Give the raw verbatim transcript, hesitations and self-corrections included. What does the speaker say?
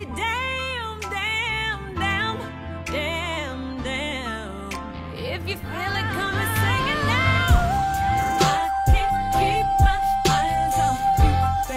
Damn, damn, damn, damn, damn. If you feel it coming, sing it now. I can't keep my eyes off you.